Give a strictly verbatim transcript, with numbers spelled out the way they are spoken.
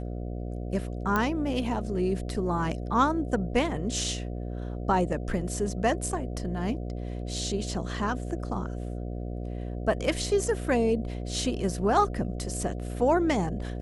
if I may have leave to lie on the bench by the prince's bedside tonight, she shall have the cloth. But if she's afraid, she is welcome to set four men